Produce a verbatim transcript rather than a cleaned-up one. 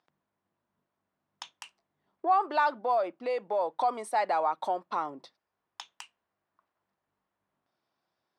One black boy play ball come inside our compound.